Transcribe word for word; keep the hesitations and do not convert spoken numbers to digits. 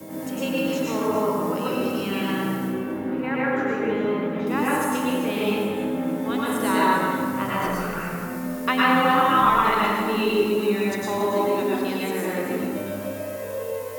Take control of what you can. Prepare for treatment. Just keep things one step at a time. I know how hard that can be when you're told that you have cancer.